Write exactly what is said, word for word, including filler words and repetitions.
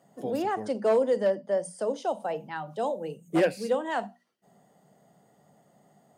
Full we support. Have to go to the, the social fight now, don't we? Like, yes. We don't have